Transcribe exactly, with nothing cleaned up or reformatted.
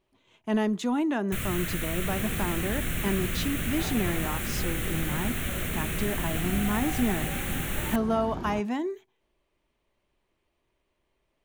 And I'm joined on the phone today by the founder and the Chief Visionary Officer of B N I, Doctor Ivan Misner. Hello, Ivan.